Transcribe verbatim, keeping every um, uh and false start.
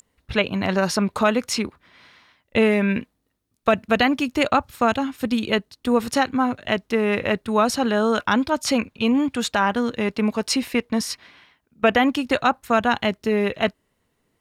plan, eller som kollektiv. Øhm, hvordan gik det op for dig? Fordi at du har fortalt mig, at, øh, at du også har lavet andre ting, inden du startede øh, Demokratifitness. Hvordan gik det op for dig, at, øh, at